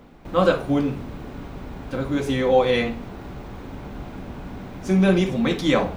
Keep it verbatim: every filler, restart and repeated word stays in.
นอกจากคุณจะไปคุยกับ ซี อี โอ เองซึ่งเรื่องนี้ผมไม่เกี่ยว